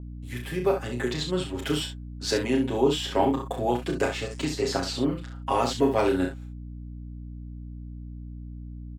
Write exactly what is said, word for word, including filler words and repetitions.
یُتھُے بہٕ انہِ گٔٹِس منٛز ووٚتھُس زٔمیٖن دوز سرٛونٛگ خوف تہٕ دہشت کِس احساسس منٛز آس بہٕ ولنہٕ